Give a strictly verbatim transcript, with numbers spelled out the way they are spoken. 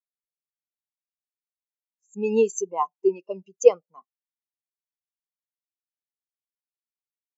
Смени себя, ты некомпетентна.